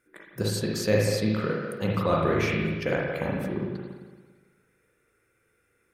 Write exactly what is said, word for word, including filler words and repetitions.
The Success Secret in collaboration with Jack Canfield.